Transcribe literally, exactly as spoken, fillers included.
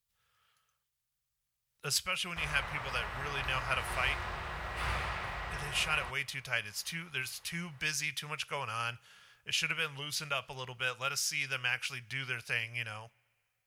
Especially when you have people that really know how to fight. They shot it way too tight. It's too, there's too busy, too much going on. It should have been loosened up a little bit. Let us see them actually do their thing, you know.